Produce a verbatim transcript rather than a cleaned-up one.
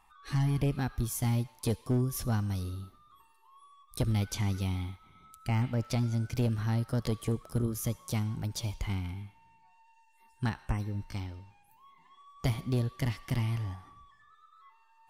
hai rệp áp bị sai chờ cú xóa mày chấm này chà già cá bởi chăng dân kriêm hơi có tổ chụp cru sạch trắng bánh chè thà mạ pa dùng cào tè điêu cra cra